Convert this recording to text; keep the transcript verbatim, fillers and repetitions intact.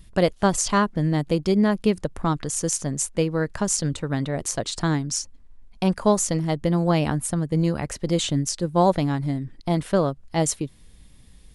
but it thus happened that they did not give the prompt assistance they were accustomed to render at such times, and Coulson had been away on some of the new expeditions devolving on him and Philip, as